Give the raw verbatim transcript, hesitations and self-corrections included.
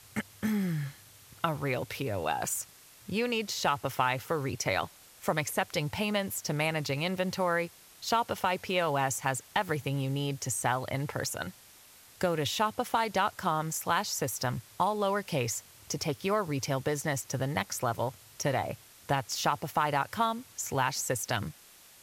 A real P O S. You need Shopify for retail. From accepting payments to managing inventory, Shopify P O S has everything you need to sell in person. Go to shopify.com slash system, all lowercase, to take your retail business to the next level today. That's shopify.com slash system.